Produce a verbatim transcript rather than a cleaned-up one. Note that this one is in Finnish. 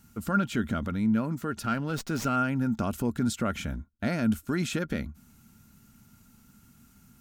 the furniture company known for timeless design and thoughtful construction, and free shipping.